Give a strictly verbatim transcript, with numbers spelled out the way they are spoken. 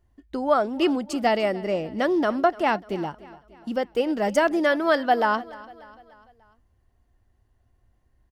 ಇವತ್ತು ಅಂಗ್ಡಿ ಮುಚ್ಚಿದಾರೆ ಅಂದ್ರೆ ನಂಗ್ ನಂಬಕ್ಕೆ ಆಗ್ತಿಲ್ಲ. ಇವತ್ತೇನ್ ರಜಾ ದಿನನೂ ಅಲ್ವಲ್ಲ!